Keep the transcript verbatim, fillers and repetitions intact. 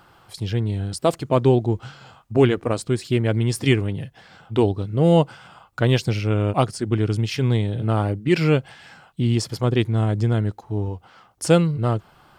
снижение ставки по долгу, более простой схеме администрирования долга. Но, конечно же, акции были размещены на бирже, и если посмотреть на динамику цен на